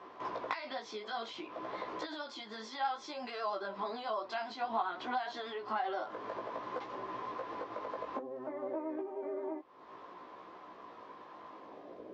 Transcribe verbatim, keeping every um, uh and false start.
爱的协奏曲，这首曲子是要献给我的朋友张秀华，祝他生日快乐。